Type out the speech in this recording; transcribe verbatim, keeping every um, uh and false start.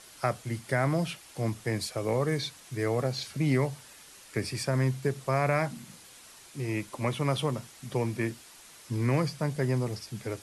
aplicamos compensadores de horas frío precisamente para, eh, como es una zona donde no están cayendo las temperaturas